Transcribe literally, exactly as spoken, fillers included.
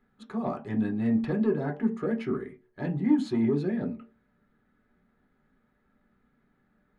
was caught in an intended act of treachery, and you see his end.